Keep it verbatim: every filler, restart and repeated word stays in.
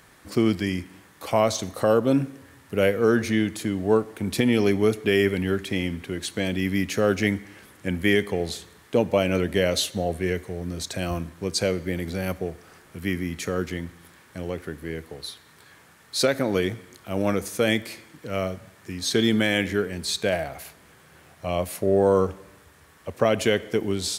include the cost of carbon, but I urge you to work continually with Dave and your team to expand E V charging and vehicles. Don't buy another gas small vehicle in this town. Let's have it be an example of E V charging and electric vehicles. Secondly, I want to thank uh, the city manager and staff uh, for a project that was